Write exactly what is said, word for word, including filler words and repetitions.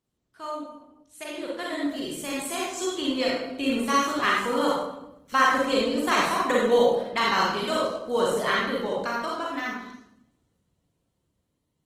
Không, sẽ được các đơn vị xem xét rút kinh nghiệm, tìm ra phương án phối hợp và thực hiện những giải pháp đồng bộ đảm bảo tiến độ của dự án đường bộ cao tốc Bắc Nam.